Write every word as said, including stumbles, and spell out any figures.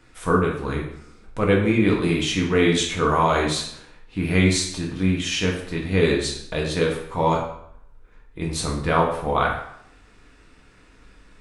furtively, but immediately she raised her eyes, he hastily shifted his, as if caught in some doubtful act.